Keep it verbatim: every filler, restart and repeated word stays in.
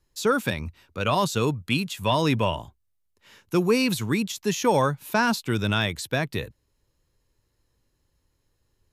surfing, but also beach volleyball. The waves reached the shore faster than I expected.